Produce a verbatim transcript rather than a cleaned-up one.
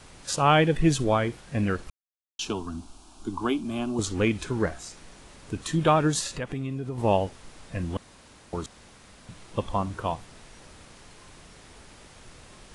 side of his wife and their children, the great man was laid to rest, the two daughters stepping into the vault and laying upon the coffin.